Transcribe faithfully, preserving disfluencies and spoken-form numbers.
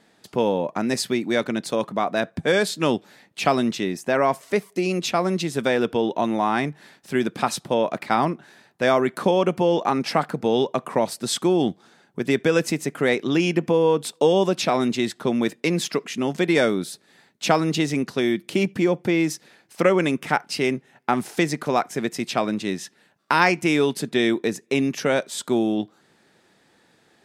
Sport, and this week we are going to talk about their personal challenges. There are fifteen challenges available online through the Passport account. They are recordable and trackable across the school. With the ability to create leaderboards, all the challenges come with instructional videos. Challenges include keepy-uppies, throwing and catching, and physical activity challenges. Ideal to do as intra-school